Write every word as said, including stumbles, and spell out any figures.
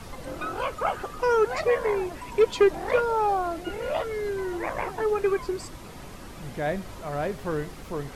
Oh, Timmy, it's your dog. I wonder what some... Okay, all right, for for